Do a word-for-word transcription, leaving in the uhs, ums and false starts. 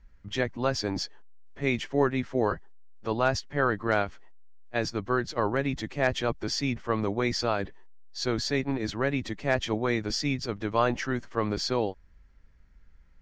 Object Lessons, page forty-four, the last paragraph. As the birds are ready to catch up the seed from the wayside, so Satan is ready to catch away the seeds of divine truth from the soul.